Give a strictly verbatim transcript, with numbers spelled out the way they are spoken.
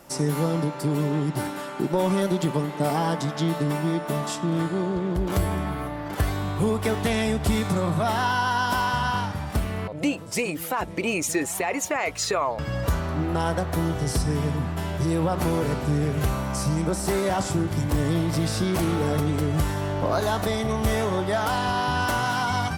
Observando tudo e morrendo de vontade de dormir contigo. O que eu tenho que provar? D J Fabrício Satisfaction. Nada aconteceu, meu amor é teu. Se você achou que nem existiria eu, olha bem no meu olhar.